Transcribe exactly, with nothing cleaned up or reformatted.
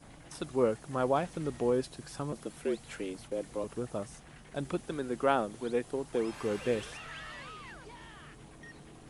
At work, my wife and the boys took some of the fruit trees we had brought with us and put them in the ground where they thought they would grow best.